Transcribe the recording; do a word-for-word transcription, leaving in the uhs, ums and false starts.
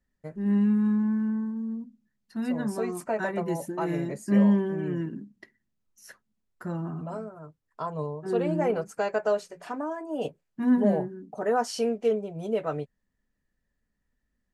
うーん。そういうそう、のそういう使いもあり方ですもあるんでね。すうよ。うん。ん。そっか。まあ、あの、うそれ以外のん。使い方をして、たまに、うもう、ん。これは真剣に見ねば見